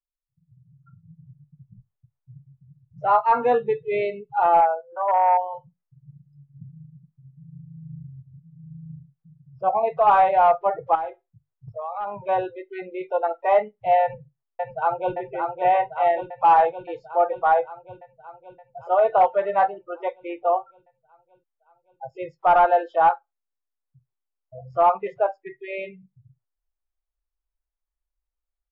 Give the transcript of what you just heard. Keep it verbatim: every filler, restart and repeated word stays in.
So, ang angle between uh, noong so kung ito ay uh, forty-five, so ang angle between dito ng ten and and angle between ten and five is forty-five. So ito pwede natin project dito since parallel siya. So ang distance between